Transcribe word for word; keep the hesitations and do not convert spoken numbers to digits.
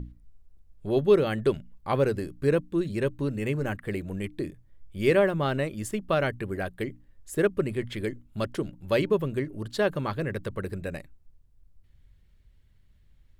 ஒவ்வொரு ஆண்டும் அவரது பிறப்பு, இறப்பு நினைவு நாட்களை முன்னிட்டு ஏராளமான இசைப் பாராட்டு விழாக்கள், சிறப்பு நிகழ்ச்சிகள் மற்றும் வைபவங்கள் உற்சாகமாக நடத்தப்படுகின்றன.